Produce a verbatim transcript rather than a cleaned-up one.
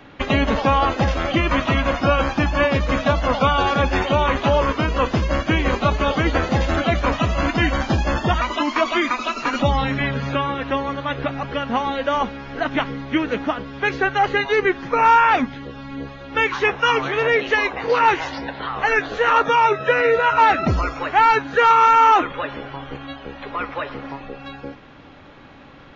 You the cunt. Make some noise and you be proud. Make some noise for the D J Quest and the Turbo Demon. Hands up!